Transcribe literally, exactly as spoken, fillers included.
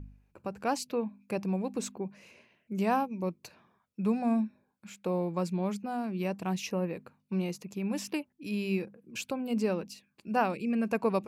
к подкасту, к этому выпуску, я вот думаю, что, возможно, я транс-человек. У меня есть такие мысли. И что мне делать? Да, именно такой вопрос